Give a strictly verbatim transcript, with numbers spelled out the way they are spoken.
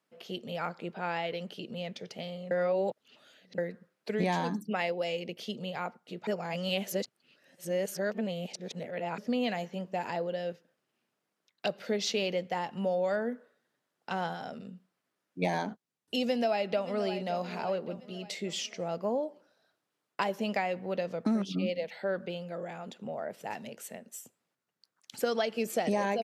keep me occupied and keep me entertained, or, or threw yeah. tricks my way to keep me occupied. This company knit with me, and I think that I would have appreciated that more. Um, yeah. Even though I don't even really I know don't how it would be to struggle, I think I would have appreciated mm-hmm. her being around more, if that makes sense. So like you said, yeah, it's